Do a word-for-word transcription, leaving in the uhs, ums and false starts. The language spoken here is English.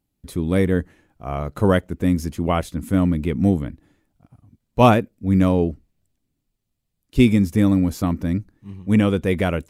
to later, uh, correct the things that you watched in film and get moving. Uh, but we know Keegan's dealing with something. Mm-hmm. We know that they got a